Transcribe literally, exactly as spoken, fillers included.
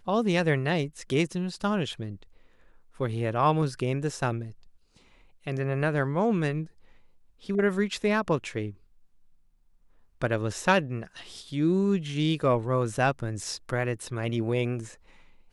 All the other knights gazed in astonishment, for he had almost gained the summit, and in another moment he would have reached the apple tree. But of a sudden a huge eagle rose up and spread its mighty wings,